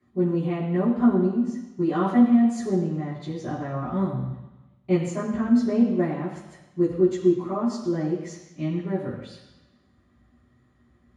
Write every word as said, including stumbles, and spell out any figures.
When we had no ponies, we often had swimming matches of our own, and sometimes made rafts with which we crossed lakes and rivers.